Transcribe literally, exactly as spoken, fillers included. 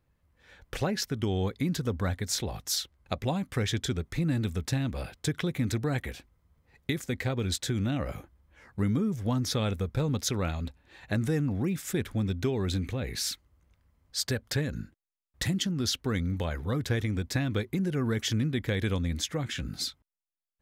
Place the door into the bracket slots. Apply pressure to the pin end of the tambour to click into bracket. If the cupboard is too narrow, remove one side of the pelmet surround and then refit when the door is in place. Step ten. Tension the spring by rotating the tambour in the direction indicated on the instructions.